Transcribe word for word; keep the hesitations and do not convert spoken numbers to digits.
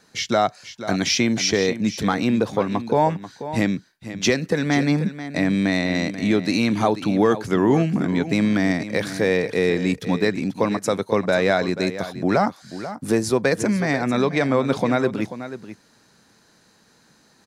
יש לה אנשים שנטמעים בכל מקום, הם ג'נטלמנים, הם יודעים how to work the room, הם יודעים איך להתמודד עם כל מצב וכל בעיה על ידי תחבולה, וזו בעצם אנלוגיה מאוד נכונה לברית.